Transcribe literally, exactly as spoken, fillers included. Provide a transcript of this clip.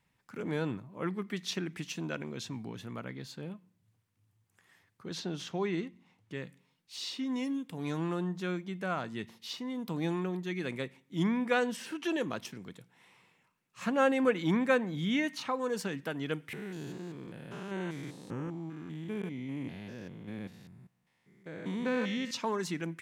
그러면 얼굴빛을 비춘다는 것은 무엇을 말하겠어요? 그것은 소위 신인 동영론적이다. 이제 신인 동영론적이다. 그러니까 인간 수준에 맞추는 거죠. 하나님을 인간 이해 차원에서 일단 이런 이 차원에서 이런